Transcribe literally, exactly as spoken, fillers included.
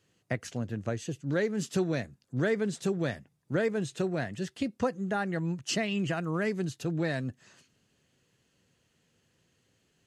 Excellent advice. Just Ravens to win. Ravens to win. Ravens to win. Just keep putting down your change on Ravens to win.